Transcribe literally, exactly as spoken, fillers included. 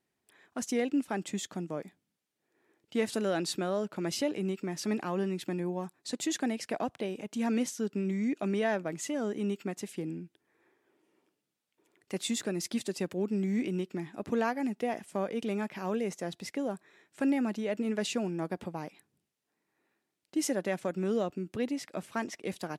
og stjæle den fra en tysk konvoj. De efterlader en smadret kommerciel Enigma som en afledningsmanøvre, så tyskerne ikke skal opdage, at de har mistet den nye og mere avancerede Enigma til fjenden. Da tyskerne skifter til at bruge den nye Enigma, og polakkerne derfor ikke længere kan aflæse deres beskeder, fornemmer de, at en invasion nok er på vej. De sætter derfor et møde op med britisk og fransk efterretning.